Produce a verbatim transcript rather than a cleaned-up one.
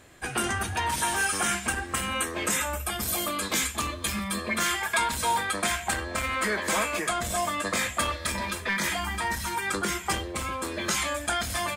Get funky.